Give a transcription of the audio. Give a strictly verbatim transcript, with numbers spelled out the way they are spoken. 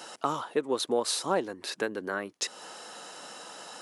Ah, it was more silent than the night.